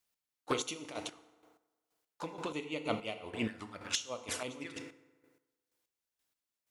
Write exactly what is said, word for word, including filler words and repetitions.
Cuestión catro. Como podería cambiar a orina dunha persoa que fai moito?